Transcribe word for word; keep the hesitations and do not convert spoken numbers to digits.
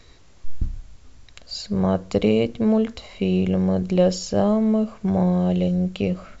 смотреть мультфильмы для самых маленьких